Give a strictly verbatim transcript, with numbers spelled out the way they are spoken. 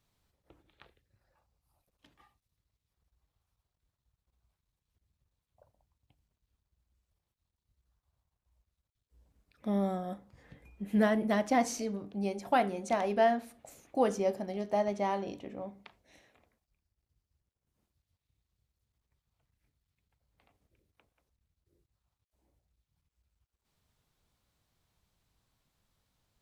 嗯，拿拿假期年换年假，一般过节可能就待在家里这种。